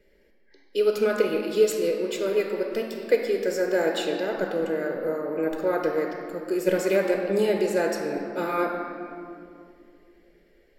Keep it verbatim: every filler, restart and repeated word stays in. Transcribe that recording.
И вот смотри, если у человека вот такие какие-то задачи, да, которые он откладывает, как из разряда не обязательно, а